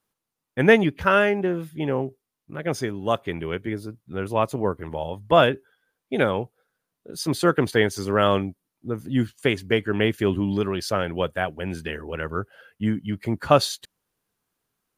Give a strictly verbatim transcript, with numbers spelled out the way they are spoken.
And then you kind of, you know, I'm not going to say luck into it because it, there's lots of work involved, but, you know, some circumstances around the, you face Baker Mayfield, who literally signed what that Wednesday or whatever. You, you concussed